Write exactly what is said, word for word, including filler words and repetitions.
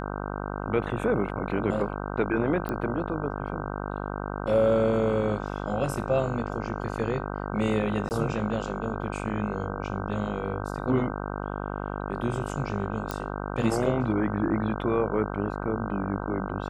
Batterie faible? Ok, Ouais. d'accord. T'as bien aimé? t'a- T'aimes bien toi, batterie faible? Euh, en vrai, c'est pas un de mes projets préférés, mais euh, il y a des sons que Ouais. j'aime bien. J'aime bien Autotune, euh, j'aime bien. euh, C'était quoi l'autre? Ouais, Il y a deux autres sons que j'aimais bien aussi. Periscope. monde, ex- exutoire, ouais, périscope, de Yoko et Bruce